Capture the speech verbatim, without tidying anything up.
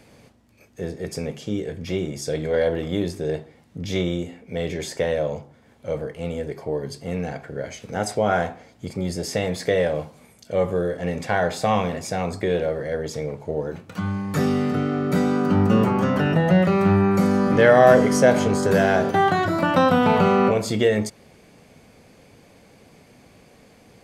it's in the key of G, so you were able to use the G major scale over any of the chords in that progression. That's why you can use the same scale over an entire song and it sounds good over every single chord. There are exceptions to that. Once you get into